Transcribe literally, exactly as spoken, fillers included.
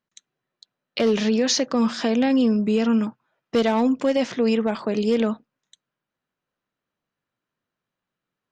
El río se congela en invierno, pero aún puede fluir bajo el hielo.